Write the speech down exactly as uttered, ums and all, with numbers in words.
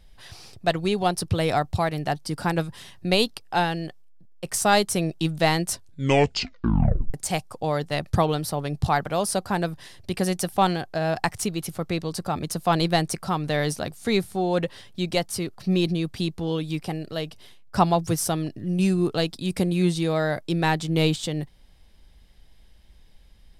But we want to play our part in that to kind of make an exciting event, not the tech or the problem solving part, but also kind of because it's a fun uh, activity for people to come. It's a fun event to come. There is like free food. You get to meet new people. You can like come up with some new, like you can use your imagination.